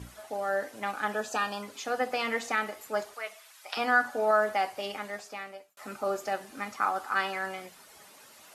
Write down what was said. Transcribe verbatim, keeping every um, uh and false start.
core, you know, understanding, show that they understand it's liquid, the inner core, that they understand it's composed of metallic iron and